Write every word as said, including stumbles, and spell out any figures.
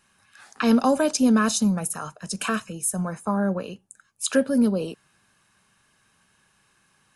I am already imagining myself at a cafe somewhere far away, scribbling away